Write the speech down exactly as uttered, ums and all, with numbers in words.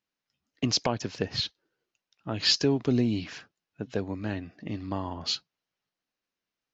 In spite of this, I still believe that there were men in Mars.